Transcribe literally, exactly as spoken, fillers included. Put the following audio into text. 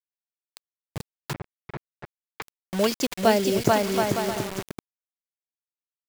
Мультик Полли.